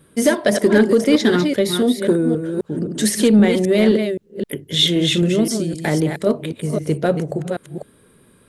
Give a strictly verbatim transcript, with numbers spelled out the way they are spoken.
bizarre parce que d'un côté, j'ai l'impression que tout ce qui est manuel, je, je me demande si à l'époque, ils n'étaient pas beaucoup